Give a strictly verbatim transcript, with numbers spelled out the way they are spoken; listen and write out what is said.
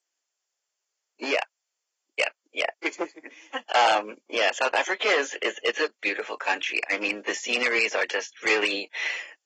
Yeah, yeah, yeah. um, yeah, South Africa is, is, it's a beautiful country. I mean, the sceneries are just really